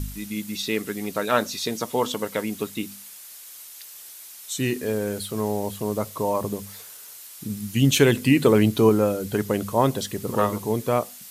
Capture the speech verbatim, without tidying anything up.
di, di, di sempre di un italiano, anzi senza forse, perché ha vinto il titolo. Sì, eh, sono, sono d'accordo. Vincere il titolo, ha vinto il, il three point contest, che per quello che conta